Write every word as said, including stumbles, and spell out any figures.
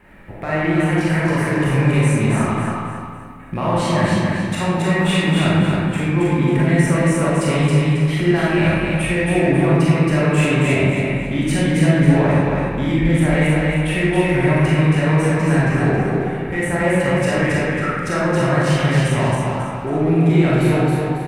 빨리 산책할 것을 준비했습니다. 마오시나 청정춘천 중국 인터넷에서 제이제이 신랑의 최고 운영진행자로 취임해 이천이년 유월 이 회사의 최고 경영진행자로 승진한 후 회사의 적자를 적자로 전환시키면서 오 분기 연속